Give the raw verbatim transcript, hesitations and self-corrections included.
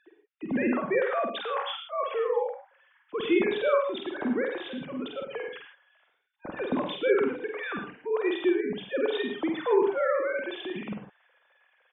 It may not be a hard task, after all, for she herself has become reticent on the subject, and has not spoken of the Count or his doings ever since we told her of our decision.